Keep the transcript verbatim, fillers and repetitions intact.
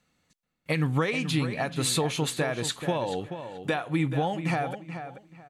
and raging at the social status quo that we won't have